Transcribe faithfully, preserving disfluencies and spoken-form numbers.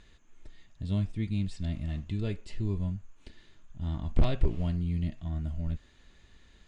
There's only three games tonight, and I do like two of them. Uh, I'll probably put one unit on the Hornets.